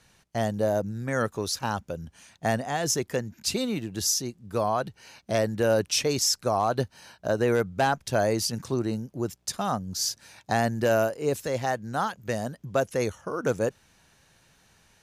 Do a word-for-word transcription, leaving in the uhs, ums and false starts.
and uh, miracles happen. And as they continued to seek God and uh, chase God, uh, they were baptized, including with tongues. And uh, if they had not been, but they heard of it,